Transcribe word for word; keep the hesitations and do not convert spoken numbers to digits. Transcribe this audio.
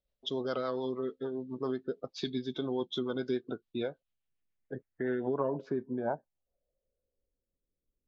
Watch वगैरह, और अ, मतलब एक अच्छी डिजिटल वॉच मैंने देख रखी है। एक वो राउंड शेप में है।